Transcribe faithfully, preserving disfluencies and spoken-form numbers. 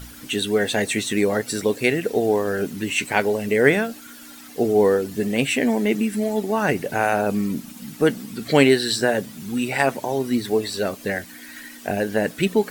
which is where Side Street Studio Arts is located, or the Chicagoland area, or the nation, or maybe even worldwide. Um, but the point is, is that we have all of these voices out there uh, that people